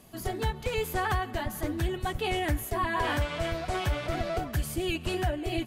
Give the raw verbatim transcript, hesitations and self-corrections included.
Sanyap disa ga sanyil makeransa Kisi kilole